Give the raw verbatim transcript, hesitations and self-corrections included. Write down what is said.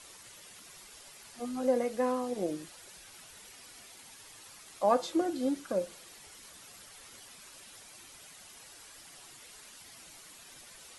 Olha, legal. Ótima dica.